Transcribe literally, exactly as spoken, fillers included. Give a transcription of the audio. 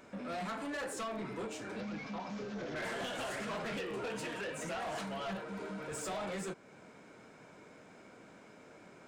Uh, how can that song be butchered? It butchers itself, but the song is a